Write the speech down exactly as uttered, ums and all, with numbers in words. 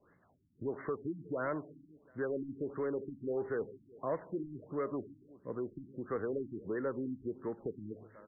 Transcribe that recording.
Noch vor fünf Jahren wäre diese so eine Prognose ausgelöst worden, aber es ist die Verhöhnung des Wählerwillens, wird Gott sei Dank